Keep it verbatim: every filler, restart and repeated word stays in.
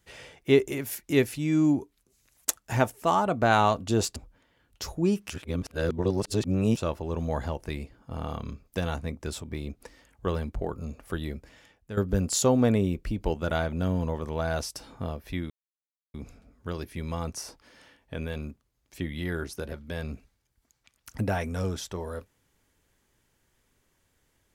If if you have thought about just tweaking yourself a little more healthy, um, then I think this will be really important for you. There have been so many people that I've known over the last uh, few, really few months, and then few years that have been diagnosed or